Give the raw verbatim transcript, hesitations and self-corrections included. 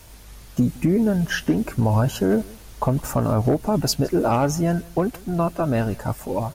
Die Dünen-Stinkmorchel kommt von Europa bis Mittelasien und Nordamerika vor.